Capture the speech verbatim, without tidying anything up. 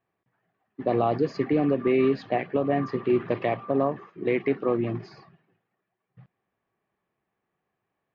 The largest city on the bay is Tacloban city, the capital of Leyte province.